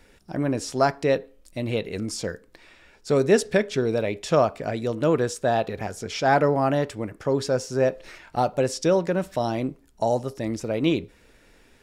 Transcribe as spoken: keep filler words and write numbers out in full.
I'm going to select it and hit insert. So this picture that I took, uh, you'll notice that it has a shadow on it when it processes it, uh, but it's still going to find all the things that I need.